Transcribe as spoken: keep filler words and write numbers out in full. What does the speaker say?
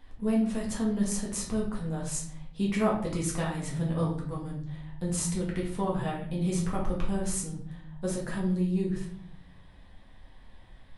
When Vertumnus had spoken thus, he dropped the disguise of an old woman, and stood before her in his proper person, as a comely youth.